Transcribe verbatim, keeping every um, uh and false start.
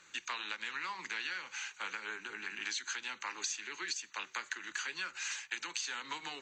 Ils parlent la même langue d'ailleurs. Les Ukrainiens parlent aussi le russe, ils ne parlent pas que l'ukrainien. Et donc il y a un moment